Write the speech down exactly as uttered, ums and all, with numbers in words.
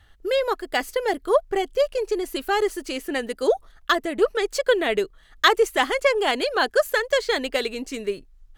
మేం ఒక కస్టమర్కు ప్రత్యేకించిన సిఫారసు చేసినందుకు అతడు మెచ్చుకున్నాడు, అది సహజంగానే మాకు సంతోషాన్ని కలిగించింది.